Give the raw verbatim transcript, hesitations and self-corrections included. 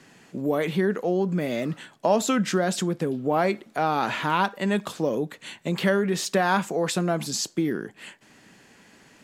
white-haired old man, also dressed with a white uh, hat and a cloak, and carried a staff or sometimes a spear.